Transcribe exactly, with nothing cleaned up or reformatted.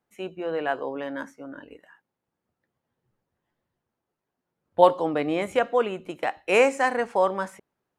principio de la doble nacionalidad. Por conveniencia política, esa reforma